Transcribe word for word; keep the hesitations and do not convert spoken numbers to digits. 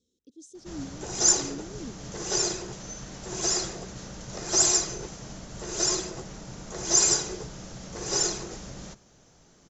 It was sitting nice and